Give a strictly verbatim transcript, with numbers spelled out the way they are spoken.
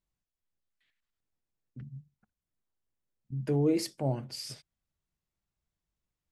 Dois pontos.